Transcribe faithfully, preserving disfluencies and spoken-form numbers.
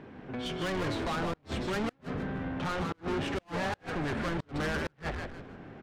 Spring is finally spring. Time for a new straw hat from your friends at American Hat.